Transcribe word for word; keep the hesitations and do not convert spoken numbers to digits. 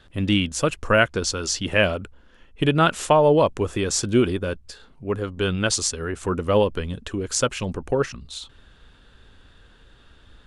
Indeed, such practice as he had, he did not follow up with the assiduity that would have been necessary for developing it to exceptional proportions.